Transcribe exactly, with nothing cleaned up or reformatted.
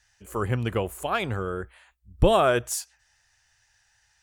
for him to go find her, but